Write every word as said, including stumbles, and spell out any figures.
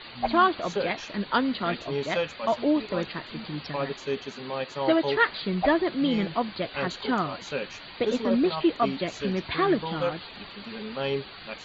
Charged objects and uncharged objects are also attracted to each other. So attraction doesn't mean an object has charge, but if a mystery object can repel a charge,